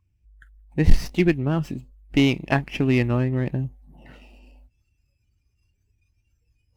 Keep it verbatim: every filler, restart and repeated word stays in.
This stupid mouse is being actually annoying right now.